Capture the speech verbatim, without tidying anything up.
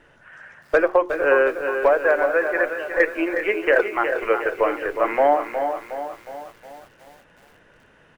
ولی خب باید در نظر گرفت این یکی از محصولات بانک و ما